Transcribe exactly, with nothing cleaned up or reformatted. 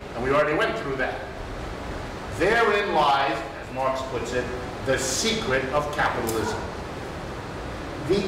And we already went through that. Therein lies, as Marx puts it, the secret of capitalism. The